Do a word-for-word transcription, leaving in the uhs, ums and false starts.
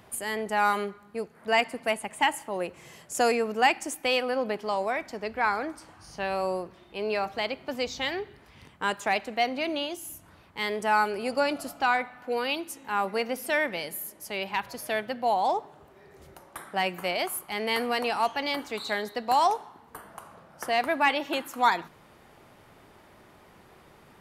and um, you like to play successfully. So you would like to stay a little bit lower to the ground. So in your athletic position, uh, try to bend your knees. And um, you're going to start point uh, with the service. So you have to serve the ball like this. And then when your opponent returns the ball, so everybody hits one.